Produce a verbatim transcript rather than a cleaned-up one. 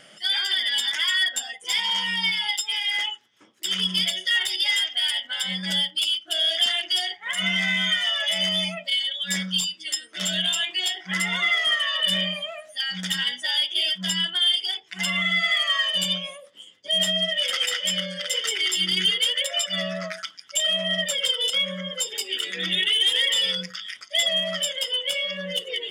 Gonna have a dance. We can get it started, yeah, bad mind. Let me put on good habits. Been working to put on good habits. Sometimes I can't find my good habits.